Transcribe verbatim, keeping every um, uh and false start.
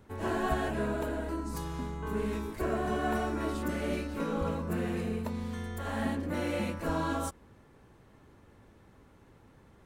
Patterns with courage, make your way and make us.